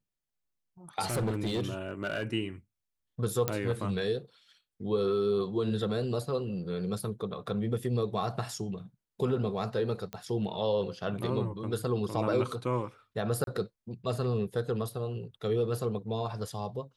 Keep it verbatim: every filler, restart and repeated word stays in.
احسن احسن من بكتير. من القديم. بالظبط ايوه فاهم. مية في المية. و... وان زمان مثلا، يعني مثلا كان كان بيبقى في مجموعات محسومه. كل المجموعات تقريبا كانت محسومه، اه مش عارف ايه اه م- كن... مثلا كنا وصعب قوي. بنختار. يعني مثلا كنت مثلا فاكر مثلا كان بيبقى مثلا مجموعه واحده صعبه،